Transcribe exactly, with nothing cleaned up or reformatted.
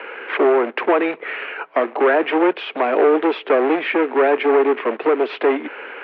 four and twenty are graduates. My oldest, Alicia, graduated from Plymouth State